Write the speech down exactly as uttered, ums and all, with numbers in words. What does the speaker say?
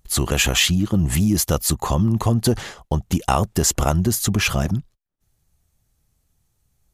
zu recherchieren, wie es dazu kommen konnte und die Art des Brandes zu beschreiben?